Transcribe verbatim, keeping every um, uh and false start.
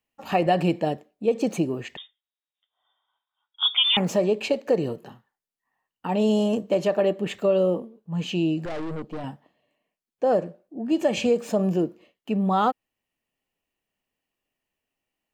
फायदा घेतात याचीच ही गोष्ट. माणसाचा एक शेतकरी होता आणि त्याच्याकडे पुष्कळ म्हशी गायी होत्या. तर उगीच अशी एक समजूत की माग